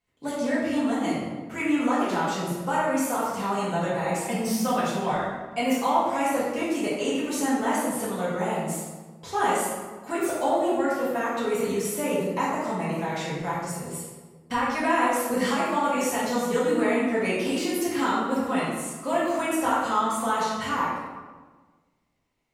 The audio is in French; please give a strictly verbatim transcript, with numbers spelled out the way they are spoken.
Like European linen, premium luggage options, buttery soft Italian leather bags, and so much more. And it's all priced at fifty to eighty percent less than similar brands. Plus, Quince only works with factories that use safe, ethical manufacturing practices. Pack your bags with high-quality essentials you'll be wearing for vacations to come with Quince. Go to quince dot com slash pack